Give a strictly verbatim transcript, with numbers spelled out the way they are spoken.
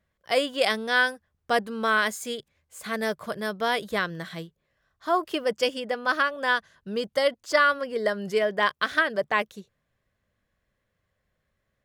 ꯑꯩꯒꯤ ꯑꯉꯥꯡ ꯄꯗꯃ ꯑꯁꯤ ꯁꯥꯟꯅ ꯈꯣꯠꯅꯕ ꯌꯥꯝꯅ ꯍꯩ꯫ ꯍꯧꯈꯤꯕ ꯆꯍꯤꯗ ꯃꯍꯥꯛꯅ ꯃꯤꯇꯔ ꯆꯥꯝꯃꯒꯤ ꯂꯝꯖꯦꯜꯗ ꯑꯍꯥꯟꯕ ꯇꯥꯈꯤ꯫